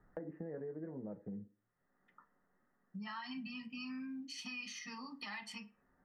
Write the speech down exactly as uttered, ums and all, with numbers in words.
İşine yarayabilir bunlar senin? Yani bildiğim şey şu, gerçek